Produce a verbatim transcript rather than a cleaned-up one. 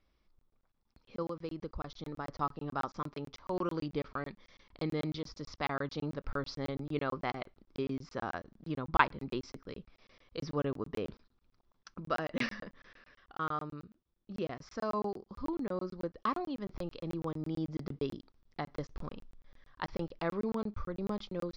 He'll evade the question by talking about something totally different and then just disparaging the person, you know, that is, uh, you know, Biden, basically, is what it would be. But, um, yeah, so who knows what, I don't even think anyone needs a debate at this point. I think everyone pretty much knows